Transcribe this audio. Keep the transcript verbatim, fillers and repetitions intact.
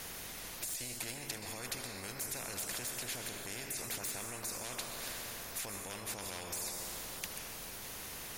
Sie ging dem heutigen Münster als christlicher Gebets- und Versammlungsort von Bonn voraus.